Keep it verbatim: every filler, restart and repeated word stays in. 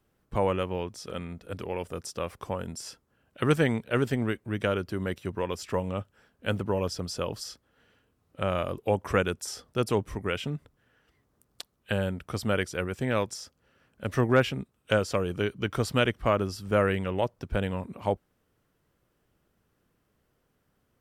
power levels and, and all of that stuff, coins, everything everything re- regarded to make your brawler stronger, and the brawlers themselves, uh, or credits. That's all progression. And cosmetics, everything else. And progression, uh, sorry, the, the cosmetic part is varying a lot depending on how